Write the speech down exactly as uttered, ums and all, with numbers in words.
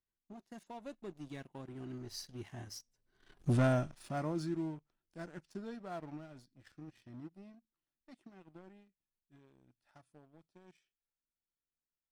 متفاوت با دیگر قاریان مصری هست و فرازی رو در ابتدای برنامه از ایشون شنیدیم. یک مقداری تفاوتش